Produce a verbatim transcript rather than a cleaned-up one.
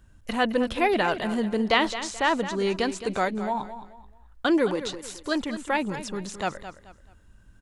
It had been carried out and had been dashed savagely against the garden wall, under which its splintered fragments were discovered.